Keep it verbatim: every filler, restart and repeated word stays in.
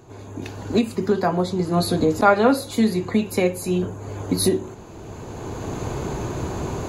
if the clothes I'm washing is not so dirty. So I'll just choose the quick thirty. It will